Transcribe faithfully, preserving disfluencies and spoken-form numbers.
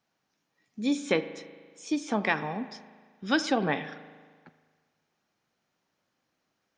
dix-sept, six cent quarante, Vaux-sur-Mer